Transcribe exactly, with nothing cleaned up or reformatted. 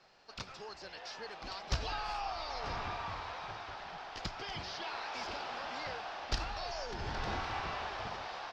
Looking towards an attritive knockout. Whoa! Big shot! He's got him from here. Oh!